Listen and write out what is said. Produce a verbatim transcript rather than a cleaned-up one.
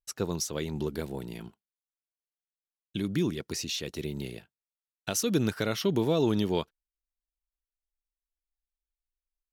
ласковым своим благовонием. Любил я посещать Иринея. Особенно хорошо бывало у него